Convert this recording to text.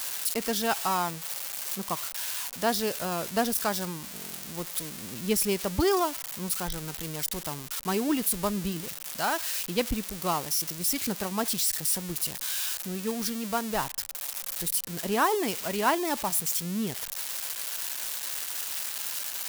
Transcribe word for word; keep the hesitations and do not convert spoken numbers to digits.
это же, а, ну как, даже, а, даже, скажем, вот если это было, ну, скажем, например, что там, мою улицу бомбили, да, и я перепугалась, это действительно травматическое событие, но ее уже не бомбят. То есть реальной, реальной опасности нет.